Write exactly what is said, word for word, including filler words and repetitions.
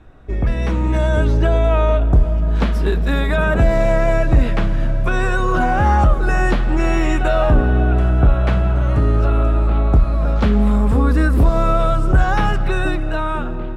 Меня ждет, цветы горели, пылал летний дом. Но будет поздно, когда